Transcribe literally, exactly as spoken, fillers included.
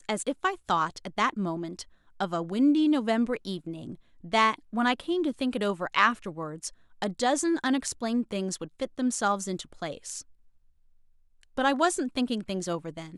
as if I thought at that moment of a windy November evening that, when I came to think it over afterwards, a dozen unexplained things would fit themselves into place. But I wasn't thinking things over then.